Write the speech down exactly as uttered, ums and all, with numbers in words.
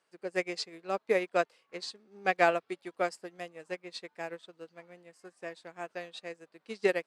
az egészségügy lapjaikat, és megállapítjuk azt, hogy mennyi az egészségkárosodott, meg mennyi a szociálisan hátrányos helyzetű kisgyerek,